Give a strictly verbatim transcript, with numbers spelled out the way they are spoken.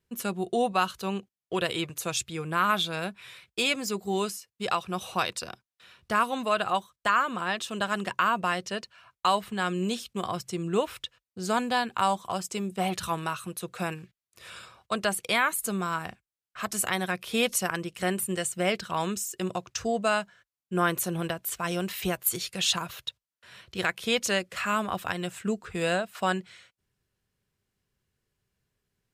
zur Beobachtung oder eben zur Spionage ebenso groß wie auch noch heute. Darum wurde auch damals schon daran gearbeitet, Aufnahmen nicht nur aus dem Luft-, sondern auch aus dem Weltraum machen zu können. Und das erste Mal hat es eine Rakete an die Grenzen des Weltraums im Oktober neunzehnhundertzweiundvierzig geschafft. Die Rakete kam auf eine Flughöhe von